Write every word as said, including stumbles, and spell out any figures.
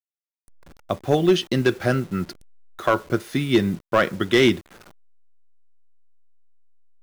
A Polish independent Carpathian Brigade